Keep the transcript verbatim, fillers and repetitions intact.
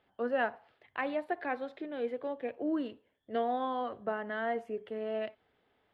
O sea, hay hasta casos que uno dice como que, uy, no, van a decir que